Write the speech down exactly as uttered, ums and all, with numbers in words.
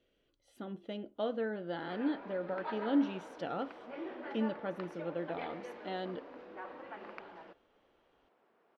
something other than their barky, lungy stuff in the presence of other dogs. And